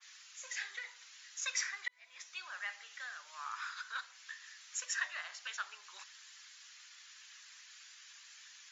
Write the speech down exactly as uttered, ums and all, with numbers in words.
six hundred six hundred and it's still a replica. Wow. six hundred I expect something good.